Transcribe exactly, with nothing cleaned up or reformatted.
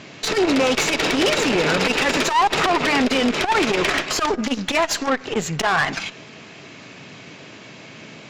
It makes it easier because it's all programmed in for you, so the guesswork is done.